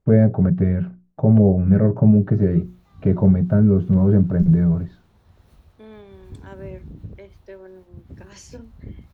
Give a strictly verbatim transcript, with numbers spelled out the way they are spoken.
pueden cometer como un error común que se que cometan los nuevos emprendedores? Mm, a ver, este, bueno, en mi caso.